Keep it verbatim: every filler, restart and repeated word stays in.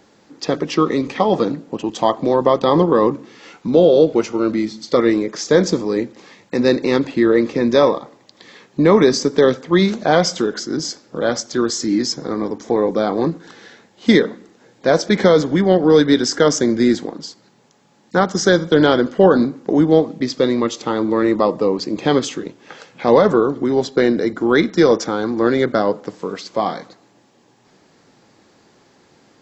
temperature in Kelvin, which we'll talk more about down the road, mole, which we're going to be studying extensively, and then ampere and candela. Notice that there are three asterisks, or asterisks, I don't know the plural of that one, here. That's because we won't really be discussing these ones. Not to say that they're not important, but we won't be spending much time learning about those in chemistry. However, we will spend a great deal of time learning about the first five.